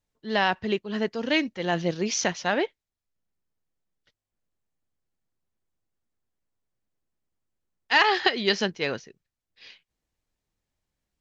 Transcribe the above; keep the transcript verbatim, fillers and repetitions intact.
las películas de Torrente, las de risa, ¿sabes? Ah, yo Santiago, sí.